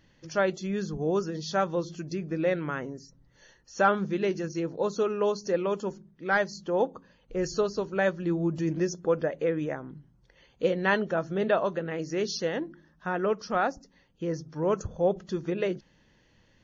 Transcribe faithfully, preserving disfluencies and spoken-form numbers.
tried to use hoes and shovels to dig the landmines. Some villagers have also lost a lot of livestock, a source of livelihood in this border area. A non-governmental organization, Hallo Trust, has brought hope to villagers